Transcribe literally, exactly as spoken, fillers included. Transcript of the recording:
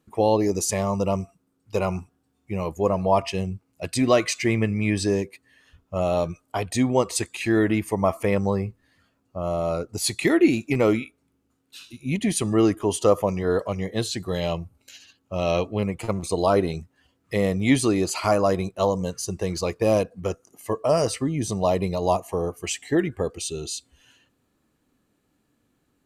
quality of the sound that I'm that I'm you know of what I'm watching. I do like streaming music. Um, I do want security for my family. Uh, the security, you know, you, you do some really cool stuff on your on your Instagram uh, when it comes to lighting, and usually it's highlighting elements and things like that. But for us, we're using lighting a lot for for security purposes.